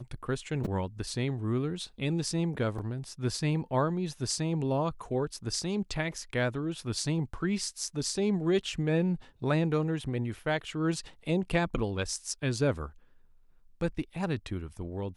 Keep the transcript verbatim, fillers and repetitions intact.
the Christian world, the same rulers and the same governments, the same armies, the same law courts, the same tax gatherers, the same priests, the same rich men, landowners, manufacturers, and capitalists as ever. But the attitude of the world